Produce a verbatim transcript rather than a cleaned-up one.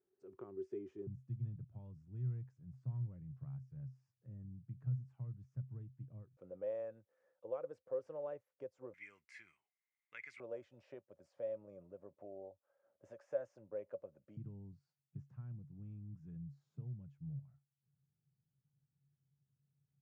of conversations, digging into Paul's lyrics and songwriting process. And because it's hard to separate the art from the man, a lot of his personal life gets revealed too. Like his relationship with his family in Liverpool, the success and breakup of the Beatles, his time with Wings, and so much more.